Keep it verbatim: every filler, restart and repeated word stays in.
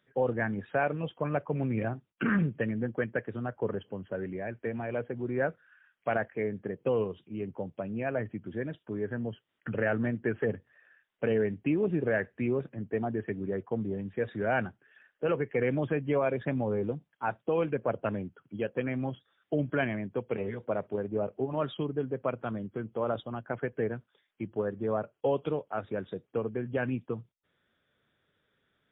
organizarnos con la comunidad, teniendo en cuenta que es una corresponsabilidad el tema de la seguridad, para que entre todos y en compañía de las instituciones pudiésemos realmente ser preventivos y reactivos en temas de seguridad y convivencia ciudadana. Entonces lo que queremos es llevar ese modelo a todo el departamento y ya tenemos un planeamiento previo para poder llevar uno al sur del departamento en toda la zona cafetera y poder llevar otro hacia el sector del Llanito